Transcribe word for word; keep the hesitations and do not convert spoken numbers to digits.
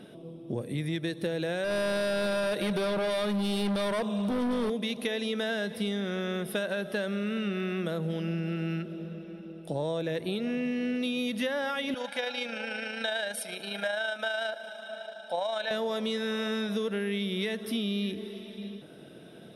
وإذ ابتلى إبراهيم ربه بكلمات فأتمهن قال إني جاعلك للناس إماما قال ومن ذريتي